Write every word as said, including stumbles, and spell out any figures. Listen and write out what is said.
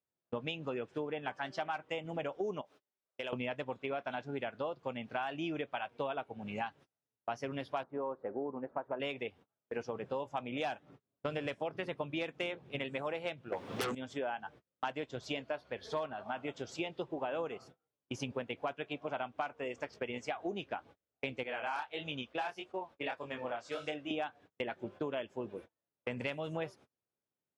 domingo de octubre en la cancha Marte número uno de la Unidad Deportiva Atanasio Girardot, con entrada libre para toda la comunidad. Va a ser un espacio seguro, un espacio alegre, pero sobre todo familiar, donde el deporte se convierte en el mejor ejemplo de unión ciudadana. Más de ochocientas personas, más de ochocientos jugadores y cincuenta y cuatro equipos harán parte de esta experiencia única que integrará el mini clásico y la conmemoración del Día de la Cultura del Fútbol. Tendremos muestras